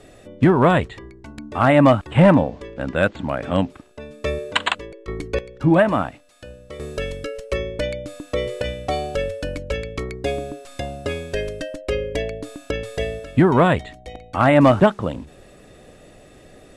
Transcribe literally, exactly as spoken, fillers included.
You're right. I am a camel, and that's my hump. Who am I? You're right. I am a duckling.